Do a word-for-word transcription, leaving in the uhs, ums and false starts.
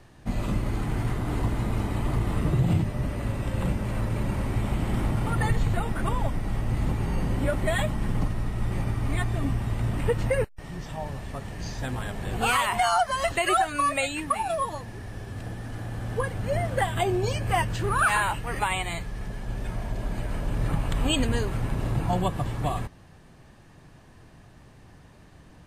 Oh, that is so cool. You okay? You got some... He's hauling a fucking semi up there. Yeah. I know, that is, that so is amazing. Cool. What is that? I need that truck. Yeah, we're buying it. We need to move. Oh, what the fuck?